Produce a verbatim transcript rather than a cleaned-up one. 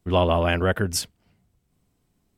La La Land Records.